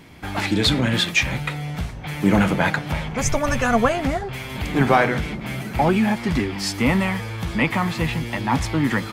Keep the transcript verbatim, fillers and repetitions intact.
If he doesn't write us a check, we don't have a backup plan. That's the one that got away, man. Invite her. All you have to do is stand there, make conversation, and not spill your drink.